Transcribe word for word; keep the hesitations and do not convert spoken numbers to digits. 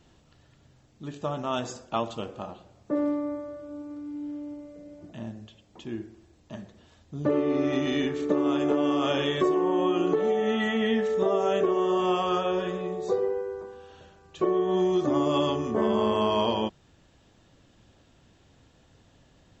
Lift thy nice alto part. And two and lift thine eyes, oh lift thine eyes to the